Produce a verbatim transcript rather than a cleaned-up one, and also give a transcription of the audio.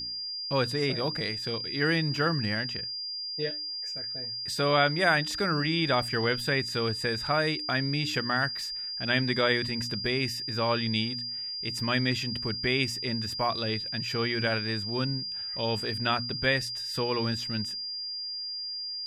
Oh, it's eight. So, okay, so you're in Germany, aren't you? Yeah, exactly. So, um, yeah, I'm just going to read off your website. So it says, "Hi, I'm Misha Marks, and I'm the guy who thinks the bass is all you need. It's my mission to put bass in the spotlight and show you that it is one of, if not the best, solo instruments